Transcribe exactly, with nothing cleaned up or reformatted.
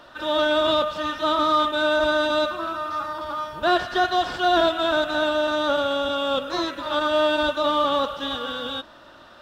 Тою чизами, не ще до мене.